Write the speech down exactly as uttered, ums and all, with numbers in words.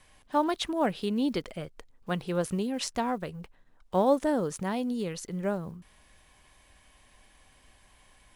How much more he needed it when he was near starving all those nine years in Rome.